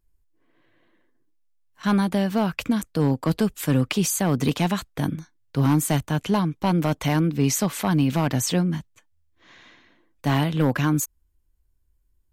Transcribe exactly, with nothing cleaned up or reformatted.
Han hade vaknat och gått upp för att kissa och dricka vatten då han sett att lampan var tänd vid soffan i vardagsrummet. Där låg hans